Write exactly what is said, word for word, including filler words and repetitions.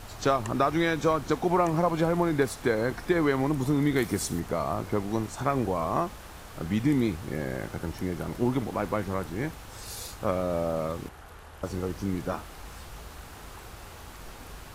자, 나중에 저, 저 꼬부랑 할아버지 할머니 됐을 때 그때의 외모는 무슨 의미가 있겠습니까? 결국은 사랑과 믿음이 예, 가장 중요하지 않나. 오늘 뭐 말, 말 잘하지? 어, 생각이 듭니다.